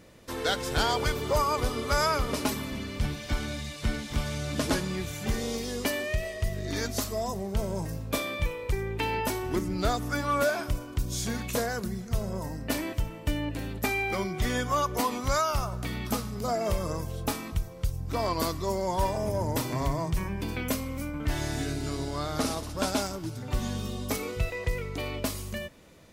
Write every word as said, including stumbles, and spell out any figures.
That's how we fall in love. When you feel it's all wrong, with nothing left to carry on. Don't give up on love, 'cause love's gonna go on. You know I'll cry with you.